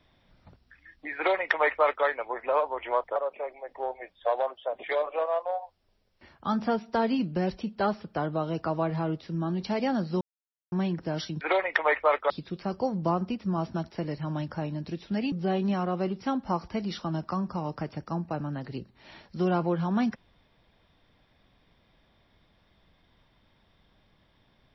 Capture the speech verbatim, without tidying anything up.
Իզրոնիկը մեկնարկայինը, որ լավա ոչ վատ առաջարկում է կողմից Սավանության չի արժանանում։ Անցած տարի Բերդի տասը տարվա ղեկավար Հարություն Մանուչարյանը զոհմայինք դաշին Իզրոնիկը մեկնարկայինի ցուցակով բանտից մասնակցել էր համայնքային ընտրությունների ձայնի առավելությամբ հաղթել իշխանական քաղաքացիական պայմանագրին։ Զորավոր համայնք